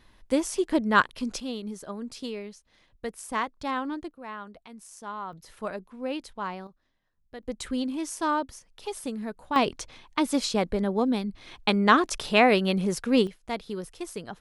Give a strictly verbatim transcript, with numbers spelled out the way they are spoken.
This he could not contain his own tears, but sat down on the ground and sobbed for a great while, but between his sobs kissing her quite as if she had been a woman, and not caring in his grief that he was kissing a